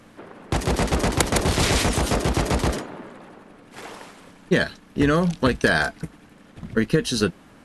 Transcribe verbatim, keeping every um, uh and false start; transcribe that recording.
Yeah, you know, like that. Where he catches a